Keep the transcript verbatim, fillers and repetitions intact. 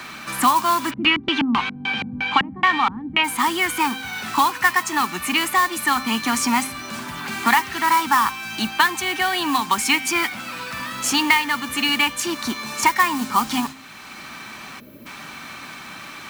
総合物流企業。これからも安全最優先、高付加価値の物流サービスを提供します。トラックドライバー、一般従業員も募集中。信頼の物流で地域、社会に貢献。